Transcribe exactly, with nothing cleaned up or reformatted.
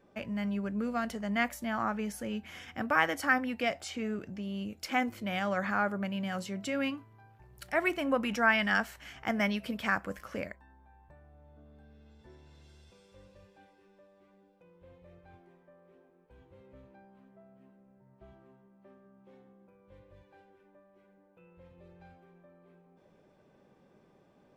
right? And then you would move on to the next nail, obviously. And by the time you get to the tenth nail, or however many nails you're doing, everything will be dry enough, and then you can cap with clear.